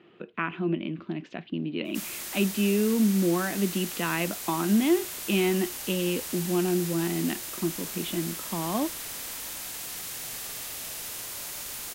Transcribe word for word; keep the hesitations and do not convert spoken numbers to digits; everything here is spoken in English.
at home and in clinic stuff you can be doing. I do more of a deep dive on this in a one-on-one consultation call.